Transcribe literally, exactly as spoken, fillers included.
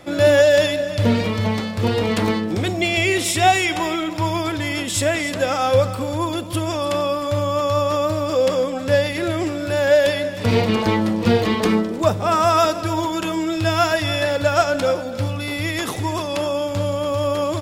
مني شي بلبلي شيدا وكوتم ليل ليل وهادور ملايل انا